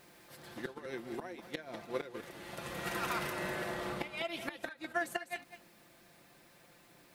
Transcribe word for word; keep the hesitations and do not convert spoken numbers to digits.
You're right, yeah, whatever. Hey, Eddie, can I talk to you for a second?